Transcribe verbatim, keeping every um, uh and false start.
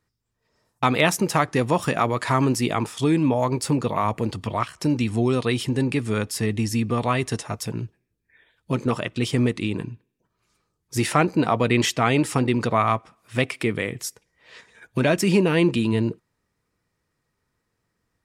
Am ersten Tag der Woche aber kamen sie am frühen Morgen zum Grab und brachten die wohlriechenden Gewürze, die sie bereitet hatten, und noch etliche mit ihnen. Sie fanden aber den Stein von dem Grab weggewälzt. Und als sie hineingingen,